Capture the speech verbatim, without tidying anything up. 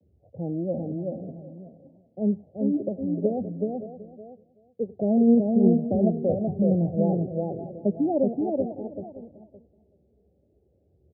can win. And and if this this is going to benefit him right, right. Like you had a you had a